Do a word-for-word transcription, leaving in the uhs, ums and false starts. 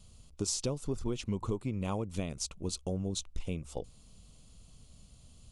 The stealth with which Mukoki now advanced was almost painful.